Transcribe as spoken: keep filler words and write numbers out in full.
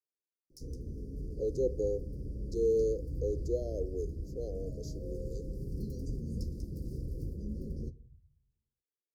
Ọjọ́bọ̀ jẹ́ ọjọ́ ààwẹ̀ fún àwọn Mùsùlùmí.